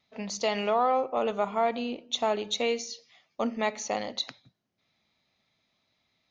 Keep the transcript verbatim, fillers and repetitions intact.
Stan Laurel, Oliver Hardy, Charlie Chase und Mack Sennett.